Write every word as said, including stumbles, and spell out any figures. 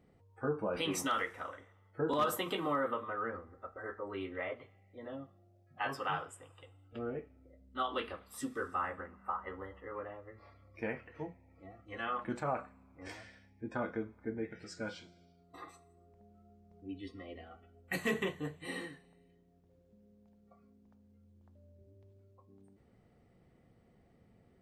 Purple, I Pink's think. not her color. Purple. Well, I was thinking more of a maroon, a purpley red, you know? That's okay. what I was thinking. Alright. Not like a super vibrant violet or whatever. Okay, cool. Yeah, you know? Good talk. Yeah. Good talk, good, good makeup discussion. We just made up.